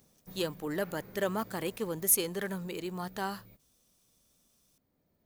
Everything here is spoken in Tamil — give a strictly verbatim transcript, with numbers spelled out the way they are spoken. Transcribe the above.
என் புள்ள பத்திரமா கரைக்கு வந்து சேர்ந்துடணும் மேரி மாதா.